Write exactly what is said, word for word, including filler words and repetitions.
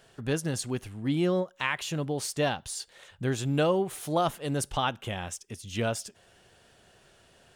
business with real actionable steps. There's no fluff in this podcast. It's just